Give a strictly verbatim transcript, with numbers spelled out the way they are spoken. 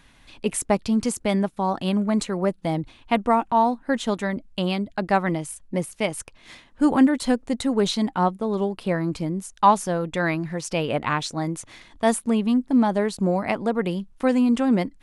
Expecting to spend the fall and winter with them had brought all her children and a governess, Miss Fisk, who undertook the tuition of the little Carringtons, also during her stay at Ashlands, thus leaving the mothers more at liberty for the enjoyment